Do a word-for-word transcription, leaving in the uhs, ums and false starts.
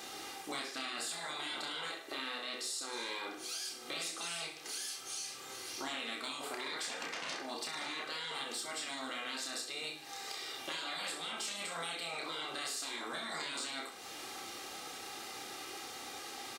with uh, servo mount on it, and it's uh, basically ready to go for action. We'll turn that down and switch it over to an S S D. Now there is one change we're making on this uh, rear housing.